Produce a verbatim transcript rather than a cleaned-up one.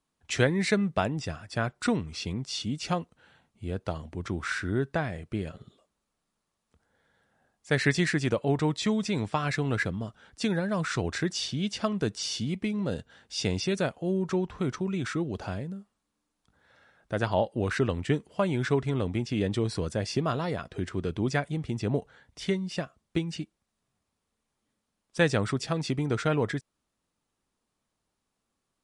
全身板甲加重型骑枪，也挡不住时代变了。在十七世纪的欧洲究竟发生了什么，竟然让手持骑枪的骑兵们险些在欧洲退出历史舞台呢？大家好，我是冷军，欢迎收听冷兵器研究所在喜马拉雅推出的独家音频节目《天下兵器》。在讲述枪骑兵的衰落之前，